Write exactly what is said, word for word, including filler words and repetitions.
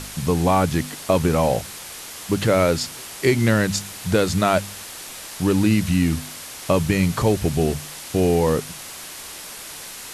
the logic of it all, because ignorance does not relieve you of being culpable for